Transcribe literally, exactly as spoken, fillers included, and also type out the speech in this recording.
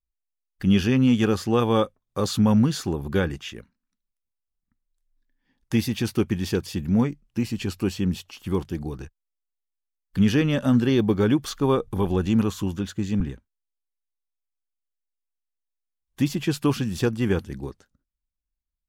Княжение Ярослава Осмомысла в Галиче. тысяча сто пятьдесят седьмой — тысяча сто семьдесят четвёртый годы. Княжение Андрея Боголюбского во Владимиро-Суздальской земле. тысяча сто шестьдесят девятый год.